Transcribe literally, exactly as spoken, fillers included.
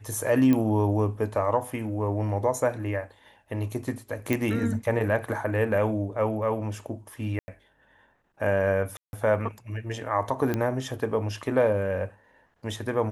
تسألي و- وبتعرفي و- والموضوع سهل يعني، انك انت تتأكدي اذا امم. كان الاكل حلال او او او مشكوك فيه. آه، فمش اعتقد انها مش هتبقى مشكلة، مش هتبقى